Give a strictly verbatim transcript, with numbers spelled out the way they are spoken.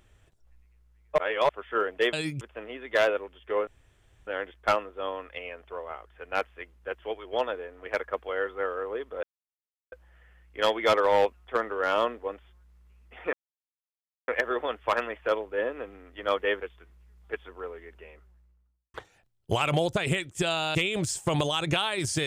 Oh, yeah, for sure. And David Davidson, he's a guy that'll just go in there and just pound the zone and throw outs, and that's that's what we wanted. And we had a couple errors there early, but you know we got it all turned around once you know, everyone finally settled in, and you know David pitched a really good game. A lot of multi-hit uh, games from a lot of guys.